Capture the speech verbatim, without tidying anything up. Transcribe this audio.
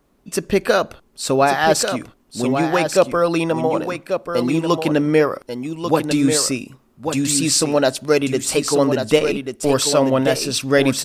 to pick up. So I ask you, when you wake up early in the morning and you look in the mirror, what do you see? Do you see someone that's ready to take on the day, or someone that's just ready to